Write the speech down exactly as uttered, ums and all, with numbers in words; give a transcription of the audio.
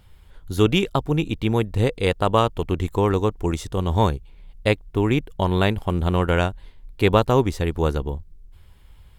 যদি আপুনি ইতিমধ্যে এটা বা ততোধিকৰ লগত পৰিচিত নহয়, এক ত্বৰিত অনলাইন সন্ধানৰ দ্বাৰা কেইবাটাও বিচাৰি পোৱা যাব।